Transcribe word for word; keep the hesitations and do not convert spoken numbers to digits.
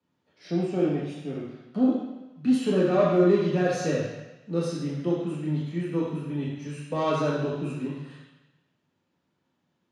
Şunu söylemek istiyorum. Bu bir süre daha böyle giderse, nasıl diyeyim dokuz bin iki yüz dokuz bin üç yüz bazen dokuz bin